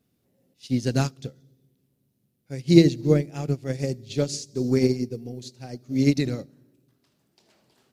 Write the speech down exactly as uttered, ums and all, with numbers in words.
She's a doctor. Her hair is growing out of her head just the way the Most High created her.